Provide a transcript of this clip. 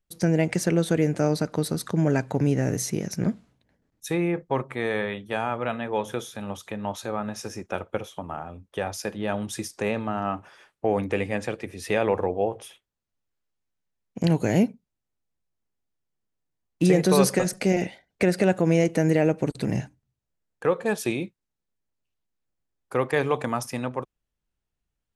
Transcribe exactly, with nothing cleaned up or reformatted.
tendrían que ser los orientados a cosas como la comida, decías, ¿no? Sí, porque ya habrá negocios en los que no se va a necesitar personal, ya sería un sistema o inteligencia artificial o robots. Ok. ¿Y Sí, todo entonces crees está. que crees que la comida ahí tendría la oportunidad? Creo que sí, creo que es lo que más tiene oportunidad.